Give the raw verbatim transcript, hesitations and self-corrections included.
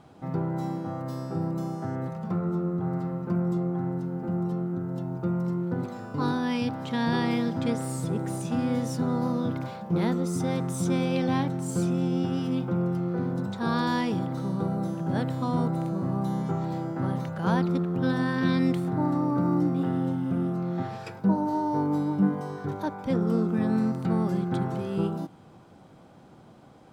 I, a child just six years old, never set sail at sea. Tired, cold, but hopeful, what God had planned for me. Oh, a pilgrim for to be.